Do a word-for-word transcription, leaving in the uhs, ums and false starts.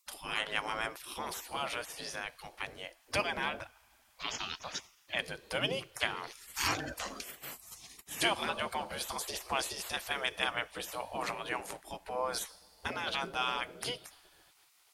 trois, il y a moi-même François, je suis accompagné de Reynald et de Dominique. Sur Radio Campus cent six point six F M et D A B plus, aujourd'hui on vous propose un agenda geek